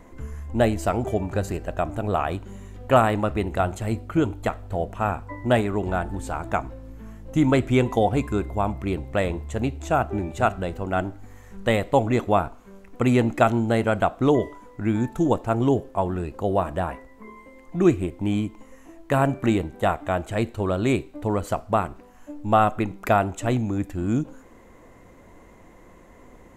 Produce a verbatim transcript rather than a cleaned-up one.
ในสังคมเกษตรกรรมทั้งหลายกลายมาเป็นการใช้เครื่องจักรทอผ้าในโรงงานอุตสาหกรรมที่ไม่เพียงก่อให้เกิดความเปลี่ยนแปลงชนิดชาติหนึ่งชาติใดเท่านั้นแต่ต้องเรียกว่าเปลี่ยนกันในระดับโลกหรือทั่วทั้งโลกเอาเลยก็ว่าได้ด้วยเหตุนี้การเปลี่ยนจากการใช้โทรเลขโทรศัพท์บ้านมาเป็นการใช้มือถือ